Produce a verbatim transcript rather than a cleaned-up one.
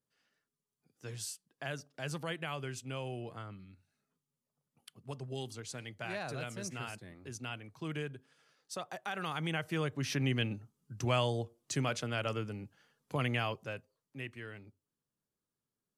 There's as as of right now, there's no um, what the Wolves are sending back yeah, to them is not is not included. So I, I don't know. I mean, I feel like we shouldn't even dwell too much on that, other than pointing out that Napier and